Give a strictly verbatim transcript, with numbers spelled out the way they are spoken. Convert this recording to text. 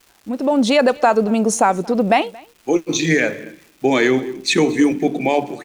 Muito bom dia, deputado Domingos Sávio, tudo bem? Bom dia. Bom, eu te ouvi um pouco mal porque